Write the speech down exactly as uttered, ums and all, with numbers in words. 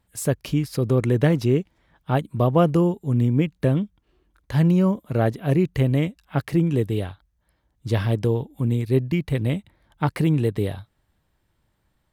ᱥᱟᱹᱠᱠᱷᱤ ᱥᱚᱫᱚᱨ ᱞᱮᱫᱟᱭ ᱡᱮ ᱟᱡ ᱵᱟᱵᱟ ᱫᱚ ᱩᱱᱤ ᱢᱤᱫᱴᱟᱝ ᱛᱷᱟᱹᱱᱤᱭᱚ ᱨᱟᱡᱽᱟᱹᱨᱤ ᱴᱷᱮᱱᱮ ᱟᱠᱷᱨᱤᱧ ᱞᱮᱫᱮᱭᱟ, ᱡᱟᱦᱟᱸᱭ ᱫᱚ ᱩᱱᱤ ᱨᱮᱰᱰᱤ ᱴᱷᱮᱱᱮ ᱟᱠᱷᱨᱤᱧ ᱞᱮᱫᱮᱭᱟ ᱾